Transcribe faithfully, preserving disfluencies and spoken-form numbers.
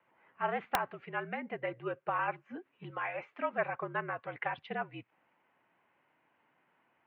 Arrestato finalmente dai due Pards, il maestro verrà condannato al carcere a vita.